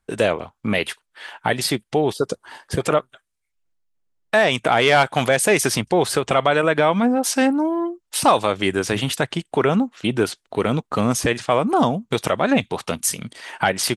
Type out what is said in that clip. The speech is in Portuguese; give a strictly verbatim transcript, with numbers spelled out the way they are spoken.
dela, médico. Aí ele disse, pô, seu, tra- seu tra... É, então, aí a conversa é isso, assim, pô, seu trabalho é legal, mas você não salva vidas. A gente tá aqui curando vidas, curando câncer. Aí ele fala, não, meu trabalho é importante, sim. Aí eles